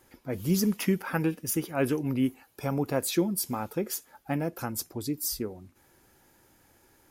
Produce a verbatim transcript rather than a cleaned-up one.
Bei diesem Typ handelt es sich also um die Permutationsmatrix einer Transposition.